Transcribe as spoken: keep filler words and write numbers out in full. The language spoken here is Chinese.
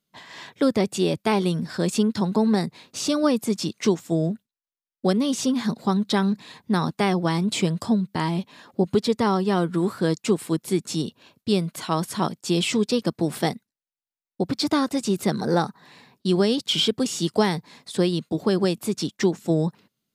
路德姐带领核心同工们先为自己祝福。我内心很慌张，脑袋完全空白，我不知道要如何祝福自己，便草草结束这个部分。我不知道自己怎么了，以为只是不习惯，所以不会为自己祝福，